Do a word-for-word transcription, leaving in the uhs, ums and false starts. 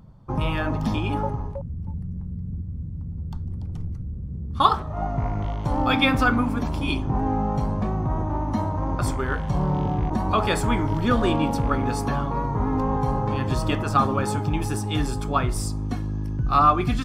And key. Huh? Why can't I move with the key? That's weird. Okay, so we really need to bring this down. And just get this out of the way so we can use this is twice. Uh, we could just